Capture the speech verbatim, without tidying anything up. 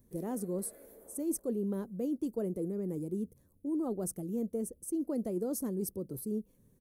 Querazgos, seis Colima, veinte y cuarenta y nueve Nayarit, uno Aguascalientes, cincuenta y dos San Luis Potosí,